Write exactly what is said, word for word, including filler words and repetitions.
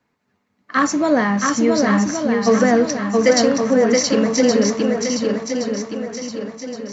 as well as as well as a wealth stretching towards the material.